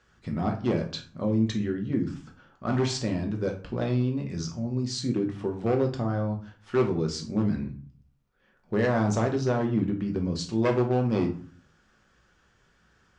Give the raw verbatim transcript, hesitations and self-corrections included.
cannot yet, owing to your youth, understand that playing is only suited for volatile, frivolous women, whereas I desire you to be the most lovable maid